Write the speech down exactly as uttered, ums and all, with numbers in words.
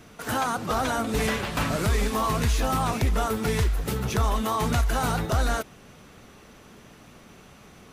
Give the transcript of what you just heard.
قد بلندی روی مال شاهی بندی جانان قد بلندی